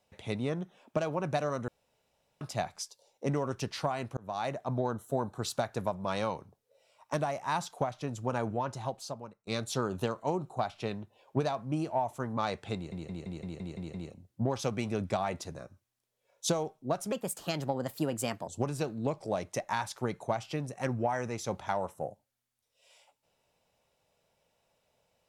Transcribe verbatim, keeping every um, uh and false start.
opinion, but I want to better understand context in order to try and provide a more informed perspective of my own. And I ask questions when I want to help someone answer their own question without me offering my opinion, more so being a guide to them. So let's make this tangible with a few examples. What does it look like to ask great questions, and why are they so powerful?